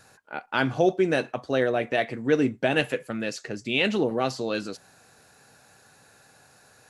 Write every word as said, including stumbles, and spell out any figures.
I'm hoping that a player like that could really benefit from this, because D'Angelo Russell is a